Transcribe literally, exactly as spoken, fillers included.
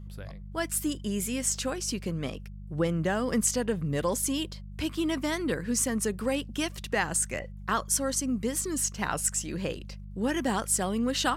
saying. What's the easiest choice you can make? Window instead of middle seat? Picking a vendor who sends a great gift basket? Outsourcing business tasks you hate? What about selling with Shopify?